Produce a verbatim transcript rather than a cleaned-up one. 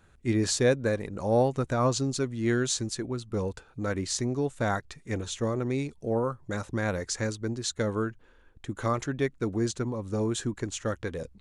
It is said that in all the thousands of years since it was built, not a single fact in astronomy or mathematics has been discovered to contradict the wisdom of those who constructed it.